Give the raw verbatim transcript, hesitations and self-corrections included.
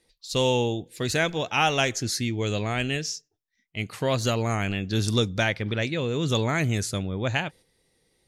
So, for example, I like to see where the line is and cross that line and just look back and be like, yo, there was a line here somewhere. What happened?